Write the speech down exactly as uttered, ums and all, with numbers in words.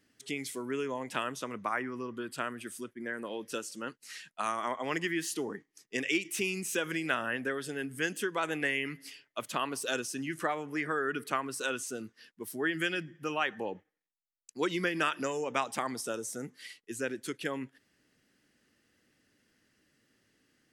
Kings for a really long time, so I'm going to buy you a little bit of time as you're flipping there in the Old Testament. Uh, I, I want to give you a story. In eighteen seventy-nine, there was an inventor by the name of Thomas Edison. You've probably heard of Thomas Edison before he invented the light bulb. What you may not know about Thomas Edison is that it took him